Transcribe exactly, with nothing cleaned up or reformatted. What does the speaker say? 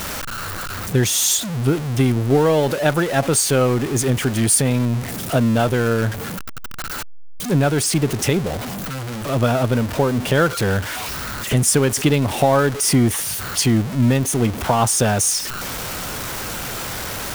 there's the, the world, every episode is introducing another another seat at the table of, a, of an important character. And so it's getting hard to to mentally process